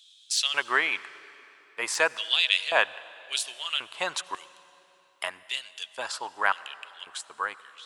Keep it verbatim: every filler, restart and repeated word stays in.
The son agreed. They said the light ahead was the one on Kent's group, and then the vessel grounded amongst the breakers.